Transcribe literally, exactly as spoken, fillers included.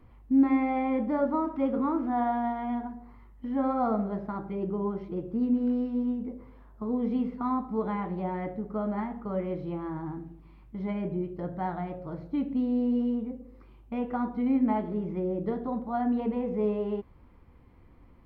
Mais devant tes grands airs, je me sentais gauche et timide, rougissant pour un rien, tout comme un collégien. J'ai dû te paraître stupide, et quand tu m'as grisé de ton premier baiser,